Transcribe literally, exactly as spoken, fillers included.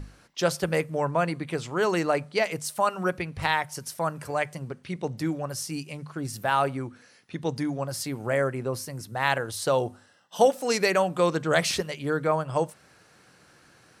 just to make more money, because really, like, yeah, it's fun ripping packs, it's fun collecting, but people do want to see increased value. People do want to see rarity. Those things matter. So hopefully they don't go the direction that you're going. Hopefully